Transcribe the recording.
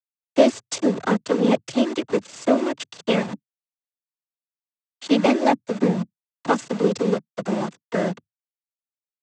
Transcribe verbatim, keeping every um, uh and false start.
This, too, after we had tamed it with so much care. She then left the room, possibly to look for the lost bird.